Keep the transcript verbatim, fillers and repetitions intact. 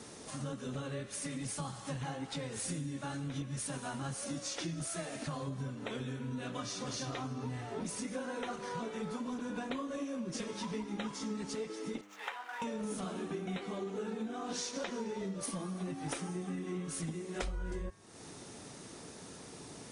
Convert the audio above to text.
Anladılar hepsini sahte herkes, seni ben gibi sevemez hiç kimse. Kaldım ölümle baş başa anne. Bir sigara yak hadi dumanı ben olayım, çek benim içine çekti. Sar beni kollarına aşk adayım, son nefesini vereyim seninle alayım.